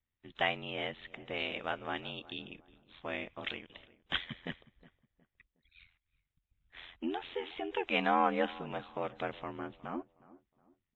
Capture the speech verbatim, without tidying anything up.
el Tiny Desk de Bad Bunny y fue horrible. No sé, siento que no dio su mejor performance, ¿no?